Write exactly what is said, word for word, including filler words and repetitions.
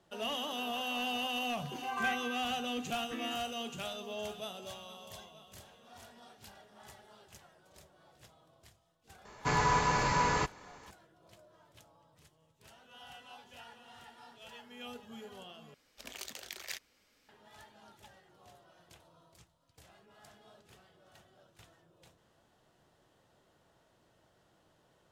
کربلا کربلا کربلا. میاد بوی محمد.